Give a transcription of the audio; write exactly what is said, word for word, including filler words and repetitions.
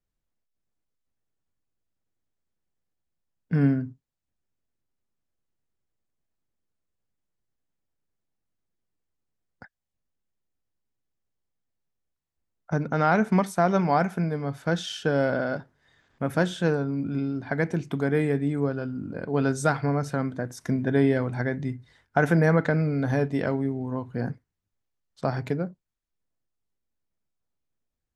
امم. انا أنا عارف مرسى علم، وعارف ان ما فيهاش آه، ما فيهاش الحاجات التجارية دي، ولا ال... ولا الزحمة مثلا بتاعت اسكندرية والحاجات دي. عارف ان هي مكان هادي قوي وراقي يعني. صح كده؟